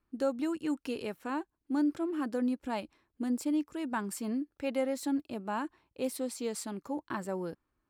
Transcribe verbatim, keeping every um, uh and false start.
डब्लिउइउकेएफआ मोनफ्रोम हादोरनिफ्राय मोनसेनिख्रुइ बांसिन फेडरेशन एबा एस'सिएशनखौ आजावो।